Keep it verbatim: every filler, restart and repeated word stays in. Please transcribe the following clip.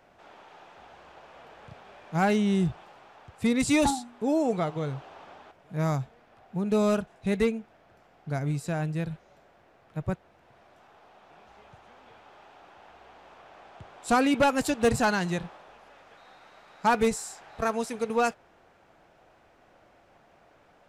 Hai. Vinicius. Uh, enggak gol. Ya. Mundur, heading. Enggak bisa anjir. Dapat. Saliba nge-shoot dari sana anjir. Habis pramusim kedua.